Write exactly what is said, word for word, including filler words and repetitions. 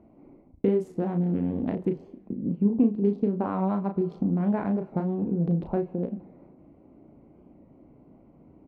ist, ähm, als ich Jugendliche war, habe ich 'n Manga angefangen über den Teufel.